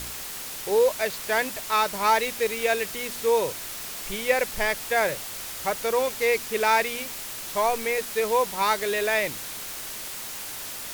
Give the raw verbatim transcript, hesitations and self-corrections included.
ओ stunt आधारित reality show fear factor, खतरों के खिलाड़ी छओ मे सेहो भाग लेलनि।